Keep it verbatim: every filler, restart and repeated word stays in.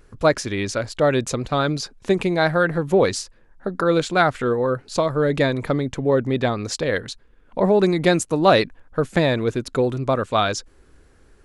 perplexities, I started sometimes thinking I heard her voice, her girlish laughter, or saw her again coming toward me down the stairs, or holding against the light her fan with its golden butterflies.